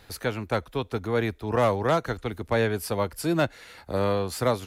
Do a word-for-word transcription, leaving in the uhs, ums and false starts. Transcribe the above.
Скажем так, кто-то говорит «ура, ура», как только появится вакцина, сразу